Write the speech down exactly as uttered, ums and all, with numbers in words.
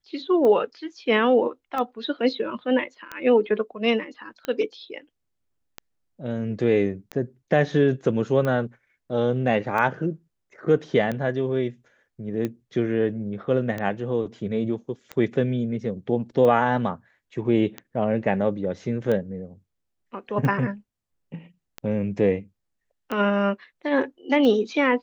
其实我之前我倒不是很喜欢喝奶茶，因为我觉得国内奶茶特别甜。嗯，对，这但是怎么说呢？呃，奶茶喝喝甜，它就会你的就是你喝了奶茶之后，体内就会会分泌那种多多巴胺嘛，就会让人感到比较兴奋那种。哦，多巴胺。嗯，对。嗯，但那你现在